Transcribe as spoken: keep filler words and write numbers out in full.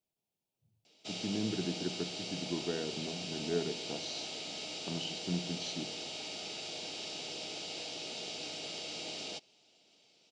Tutti i membri dei tre partiti di governo nell'Erectas hanno sostenuto il sì.